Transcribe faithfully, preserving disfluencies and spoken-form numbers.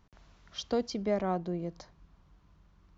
что тебя радует